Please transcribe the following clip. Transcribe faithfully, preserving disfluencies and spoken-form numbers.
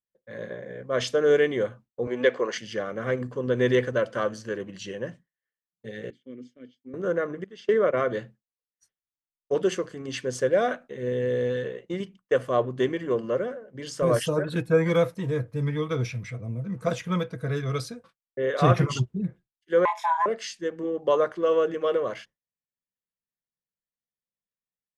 Eee, baştan öğreniyor. O gün ne konuşacağını, hangi konuda nereye kadar taviz verebileceğini. Eee, sonrası açısından da önemli. Bir de şey var abi, o da çok ilginç mesela. Eee, ilk defa bu demir yolları bir Evet, savaşta sadece telgraf değil, evet, demiryolu da döşemiş adamlar değil mi? Kaç kilometre kareydi orası? Eee, Şey abi işte kilometre. kilometre olarak işte bu Balaklava Limanı var.